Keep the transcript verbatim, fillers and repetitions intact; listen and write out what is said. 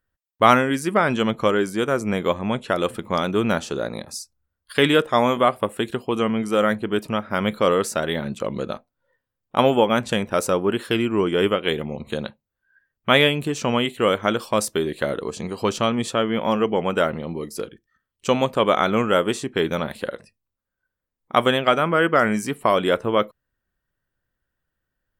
برنامه‌ریزی و انجام کارهای زیاد از نگاه ما کلافه کننده و نشدنی است. خیلی‌ها تمام وقت و فکر خود را می‌گذارن که بتونن همه کارا رو سریع انجام بدن. اما واقعاً چنین تصوری خیلی رویایی و غیر ممکنه. مگر اینکه شما یک راه حل خاص پیدا کرده باشین که خوشحال می‌شویم آن را با ما در میان بگذارید. چون ما تا به الان روشی پیدا نکردیم. اولین قدم برای برنامه‌ریزی فعالیت‌ها و